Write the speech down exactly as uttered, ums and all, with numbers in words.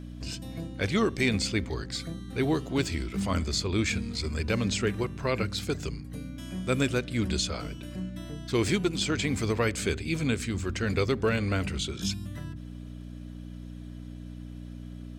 At European Sleepworks, they work with you to find the solutions and they demonstrate what products fit them. Then they let you decide. So if you've been searching for the right fit, even if you've returned other brand mattresses,